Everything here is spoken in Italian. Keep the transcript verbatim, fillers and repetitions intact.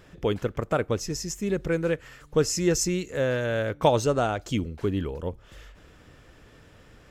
può interpretare qualsiasi stile, prendere qualsiasi eh, cosa da chiunque di loro.